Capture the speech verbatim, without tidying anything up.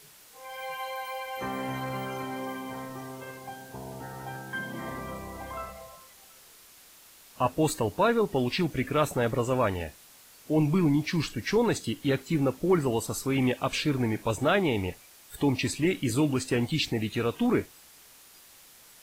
Апостол Павел получил прекрасное образование. Он был не чужд учености и активно пользовался своими обширными познаниями, в том числе из области античной литературы,